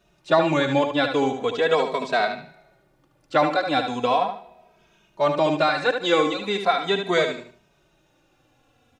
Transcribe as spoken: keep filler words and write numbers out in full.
trong mười một nhà tù của chế độ Cộng sản. Trong các nhà tù đó còn tồn tại rất nhiều những vi phạm nhân quyền.